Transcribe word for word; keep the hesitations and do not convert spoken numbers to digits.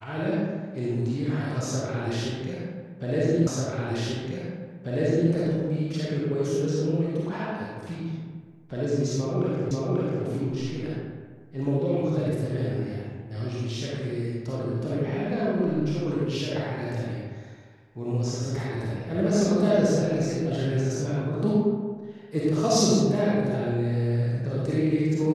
على المدير، هيأثّر على الشركة، فلازم يأثّر على الشركة، فلازم أنت تقوم بيه بشكل كويس ولازم هم يدّوك حقّك فيه، فلازم يسمعوا لك يسمعوا لك لو في مشكلة. الموضوع مختلف تمامًا يعني، ما هوش بالشكل الطالب الطالب حاجة والشغل في الشارع حاجة تانية، والمؤسسات حاجة تانية. أنا بس كنت عايز أسألك سؤال عشان عايز أسمعك برضه، التخصُّص بتاعك بتاع ال أنت قُلت لي إلكترو